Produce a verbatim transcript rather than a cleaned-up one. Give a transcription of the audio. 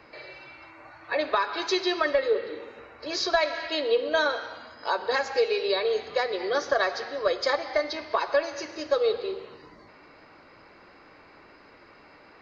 आणि बाकीची जी मंडळी होती ती सुद्धा इतकी निम्न अभ्यास केलेली आणि इतक्या निम्न स्तराची की वैचारिक त्यांची पातळीच इतकी कमी होती